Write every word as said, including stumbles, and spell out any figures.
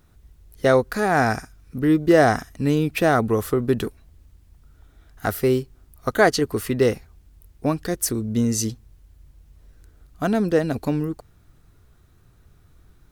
Yɛwɔ kaa bere bi a n'ani twa aborɔfo bi do. Afei, ɔkaa kyerɛ Kofi dɛ wɔnkɛtew bi nzi. Ɔnam dɛ na kɔm rekɔ.